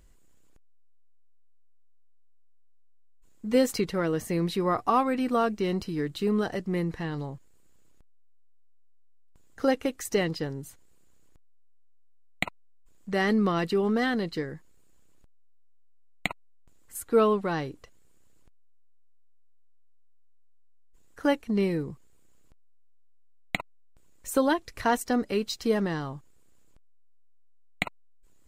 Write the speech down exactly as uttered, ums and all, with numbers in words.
This tutorial assumes you are already logged in to your Joomla admin panel. Click Extensions, then Module Manager. Scroll right. Click New. Select Custom H T M L.